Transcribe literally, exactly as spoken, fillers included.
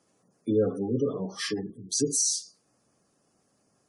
Er wurde auch schon im Sitz